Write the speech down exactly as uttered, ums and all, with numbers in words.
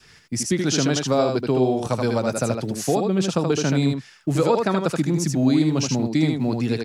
הספיק לשמש כבר בתור חבר ועדת סל התרופות במשך הרבה שנים, ובעוד כמה תפקידים ציבוריים משמעותיים, כמו דירקטור